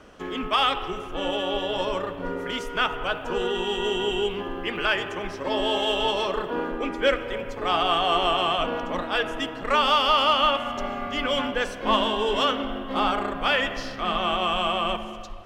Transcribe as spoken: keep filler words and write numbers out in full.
In Baku vor fließt nach Batum im Leitungsrohr und wird im Traktor als die Kraft, die nun des Bauern Arbeit schafft.